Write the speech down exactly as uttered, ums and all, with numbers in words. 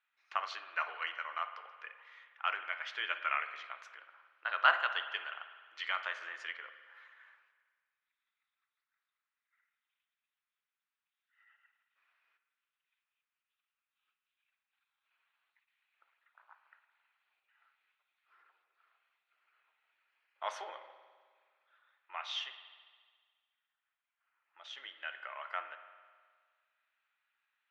楽しんだ方がいいだろうなと思って、歩なんか一人だったら歩く時間作るな。なんか誰かと言ってんなら時間大切にするけど、あ、そうなの。まあ趣まあ趣味になるかわかんない。